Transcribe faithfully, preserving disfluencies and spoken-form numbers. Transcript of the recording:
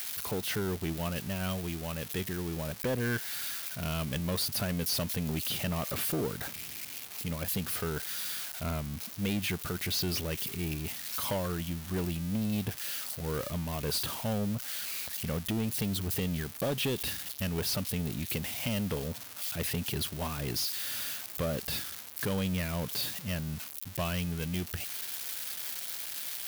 culture. We want it now. We want it bigger. We want it better. Um, and most of the time, it's something we cannot afford. You know, I think for um, major purchases like a car you really need or a modest home, you know, doing things within your budget and with something that you can handle, I think is wise. But going out and buying the new